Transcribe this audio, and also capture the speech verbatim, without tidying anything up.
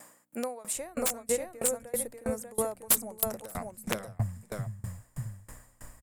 Ну, вообще, ну, вообще, первая всё-таки у нас была постмонстр. Да, да, да.